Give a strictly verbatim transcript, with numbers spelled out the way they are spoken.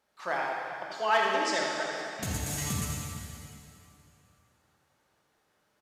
crap apply to these aircraft.